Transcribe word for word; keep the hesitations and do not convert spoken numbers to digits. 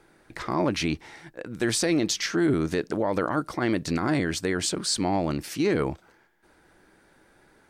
Ecology, they're saying it's true that while there are climate deniers, they are so small and few.